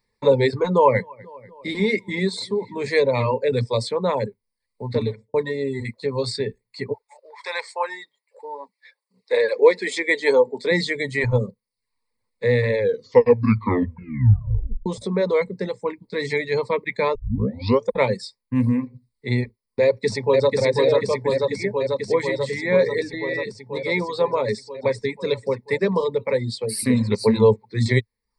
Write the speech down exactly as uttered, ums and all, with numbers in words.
cada vez menor. E isso, no geral, é deflacionário. Um telefone que você. Que, um, um telefone com é, oito gigas de RAM, com três gigas de RAM, é, fabricado custo menor que o telefone com três gigas de RAM fabricado atrás. Uhum. E na época, cinco anos atrás, hoje em dia, ele, ninguém usa mais. Mas tem telefone, tem demanda para isso aí. Sim, telefone novo com três gigas